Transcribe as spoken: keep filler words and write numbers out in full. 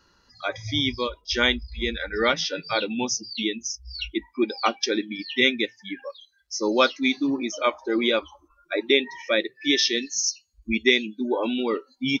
had fever, joint pain, and rash and other muscle pains, it could actually be dengue fever. So what we do is after we have identified the patients, we then do a more detailed